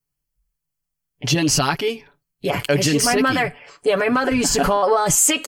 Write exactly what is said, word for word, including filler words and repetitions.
Jen Psaki? Yeah. Oh, Jen my Psaki. mother, yeah, my mother used to call it, well, sick,